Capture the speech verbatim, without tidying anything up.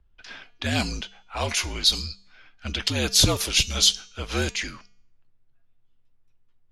damned altruism, and declared selfishness a virtue.